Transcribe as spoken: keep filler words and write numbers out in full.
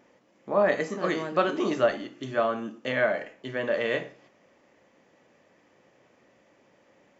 why as in okay but the thing is like if you are on air right if you are in the air